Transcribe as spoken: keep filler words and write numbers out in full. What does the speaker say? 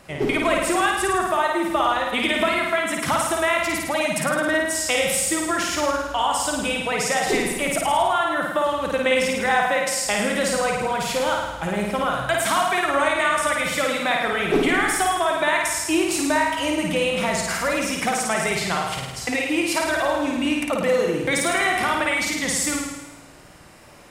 You can play two on two or five v five. You can invite your friends to custom matches, play in tournaments, and it's super short, awesome gameplay sessions. It's all on your phone with amazing graphics. And who doesn't like blowing shit up? I mean, come on. Let's hop in right now so I can show you Mech Arena. Here are some of my mechs. Each mech in the game has crazy customization options, and they each have their own unique ability. There's literally a combination to suit